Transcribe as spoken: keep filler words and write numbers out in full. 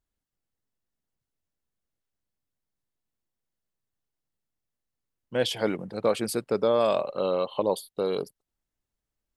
ماشي حلو، من تلاتة وعشرين ستة ده آه خلاص.